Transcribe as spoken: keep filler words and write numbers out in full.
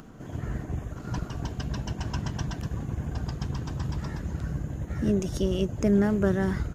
ये देखिए इतना बड़ा